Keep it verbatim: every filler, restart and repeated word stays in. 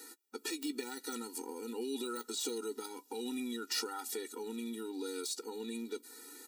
a piggyback on a, an older episode about owning your traffic, owning your list, owning the